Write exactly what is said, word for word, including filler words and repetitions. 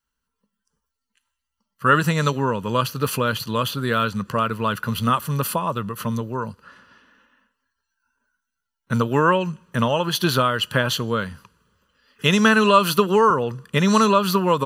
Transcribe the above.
For everything in the world, the lust of the flesh, the lust of the eyes, and the pride of life comes not from the Father, but from the world. And the world and all of its desires pass away. Any man who loves the world, anyone who loves the world,